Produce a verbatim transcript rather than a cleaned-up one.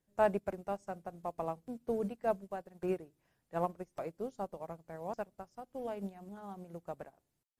di perlintasan tanpa palang pintu di Kabupaten Kediri. Dalam peristiwa itu, satu orang tewas serta satu lainnya mengalami luka berat.